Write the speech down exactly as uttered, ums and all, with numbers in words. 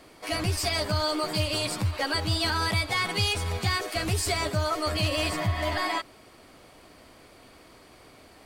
کمیشه غم و خیش کما بیار درویش جمع کمیشه غم و خیش